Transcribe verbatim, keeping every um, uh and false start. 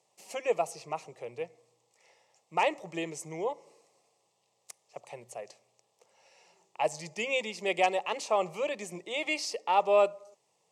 Fülle, was ich machen könnte. Mein Problem ist nur, ich habe keine Zeit. Also die Dinge, die ich mir gerne anschauen würde, die sind ewig, aber